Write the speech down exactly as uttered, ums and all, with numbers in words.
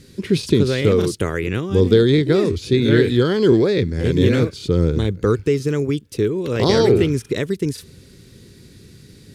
Interesting. Because I so, am a star, you know? Well, I, there you go. Yeah, See, you're, you're on your way, man. And, you, you know, know it's, uh, my birthday's in a week, too. Like, oh. everything's everything's